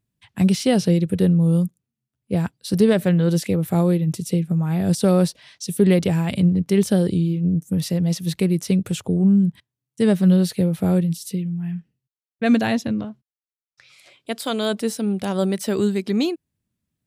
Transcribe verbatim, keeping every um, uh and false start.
engagere sig i det på den måde. Ja, så det er i hvert fald noget, der skaber fagidentitet for mig. Og så også selvfølgelig, at jeg har deltaget i en masse forskellige ting på skolen. Det er i hvert fald noget, der skaber fagidentitet for mig. Hvad med dig, Sandra? Jeg tror noget af det, som der har været med til at udvikle min